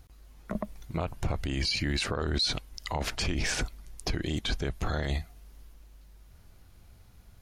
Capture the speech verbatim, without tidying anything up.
Mud puppies use rows of teeth to eat their prey.